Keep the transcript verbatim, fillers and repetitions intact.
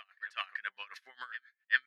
We're talking about a former M